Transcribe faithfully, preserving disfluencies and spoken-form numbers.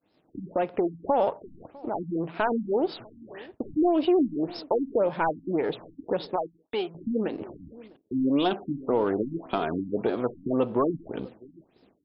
Like those pots, as in handles, small humans also have ears, just like big humans. The lesson story this time is a bit of a celebration.